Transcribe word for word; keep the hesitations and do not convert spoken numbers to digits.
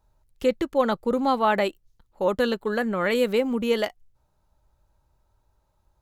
கெட்டுப்போன குருமா வாடை, ஹோட்டலுக்குள்ள நுழையவே முடியல.